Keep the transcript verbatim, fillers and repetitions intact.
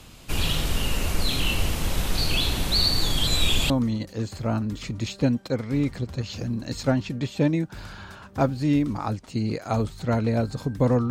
نومي إسران شدشتن تري كرتشن إسران شدشتني أبزي معلتي أستراليا زخبرلو